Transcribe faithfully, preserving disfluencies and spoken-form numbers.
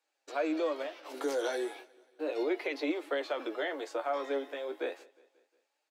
How you doing, man? I'm good. How you? Good. We'll catch you fresh off the Grammy, so how was everything with that?